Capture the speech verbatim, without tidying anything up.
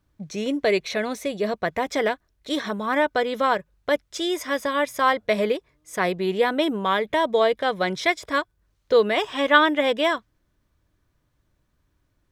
Gene परीक्षणों से यह पता चला कि हमारा परिवार पच्चीस हजार साल पहले साइबेरिया में माल्टा बॉय का वंशज था तो मैं हैरान रह गया।